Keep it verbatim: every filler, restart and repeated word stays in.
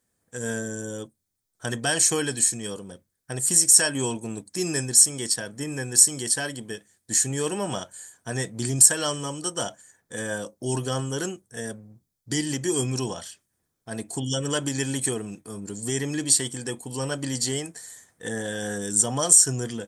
Ee, Hani ben şöyle düşünüyorum hep. Hani fiziksel yorgunluk dinlenirsin geçer, dinlenirsin geçer gibi düşünüyorum ama hani bilimsel anlamda da e, organların e, belli bir ömrü var. Hani kullanılabilirlik öm- ömrü, verimli bir şekilde kullanabileceğin e, zaman sınırlı.